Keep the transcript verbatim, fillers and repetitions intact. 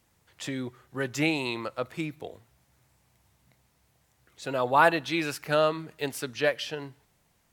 to redeem a people. So now, why did Jesus come in subjection